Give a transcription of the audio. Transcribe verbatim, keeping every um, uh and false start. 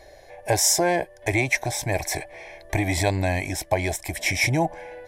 Эссе «Речка смерти», привезенное из поездки в Чечню